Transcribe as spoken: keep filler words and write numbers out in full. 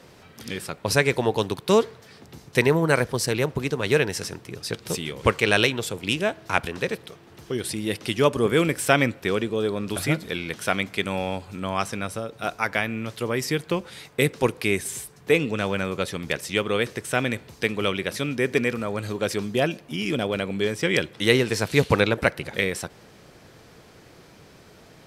Exacto. O sea que como conductor tenemos una responsabilidad un poquito mayor en ese sentido, ¿cierto? Sí, obvio. Porque la ley nos obliga a aprender esto. Oye, sí, es que yo aprobé un examen teórico de conducir, Ajá. el examen que nos, nos hacen acá en nuestro país, ¿cierto? Es porque tengo una buena educación vial. Si yo aprobé este examen, tengo la obligación de tener una buena educación vial y una buena convivencia vial. Y ahí el desafío es ponerla en práctica. Exacto.